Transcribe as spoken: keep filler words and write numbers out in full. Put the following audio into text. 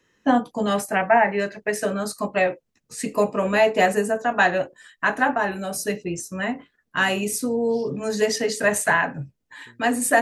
tanto com o nosso trabalho e outra pessoa não se, compre- se compromete, às vezes atrapalha, atrapalha o nosso serviço, né? Aí isso nos deixa estressado. Mas isso é